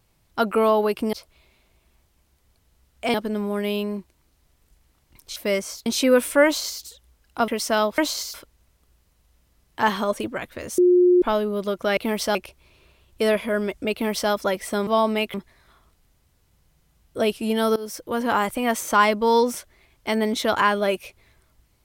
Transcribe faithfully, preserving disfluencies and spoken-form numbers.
a girl waking up in the morning, fist, and she would first of herself first a healthy breakfast. Probably would look like herself, like either her making herself like some of all make like you know those what's it, I think that's acai bowls, and then she'll add like